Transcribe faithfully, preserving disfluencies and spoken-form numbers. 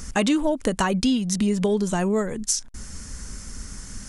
I do hope that thy deeds be as bold as thy words.